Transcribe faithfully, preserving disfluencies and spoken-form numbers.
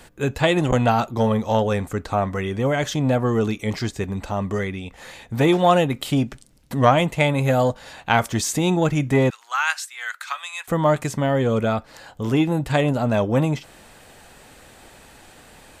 the Titans were not going all in for Tom Brady. They were actually never really interested in Tom Brady. They wanted to keep Ryan Tannehill after seeing what he did last year, coming in for Marcus Mariota, leading the Titans on that winning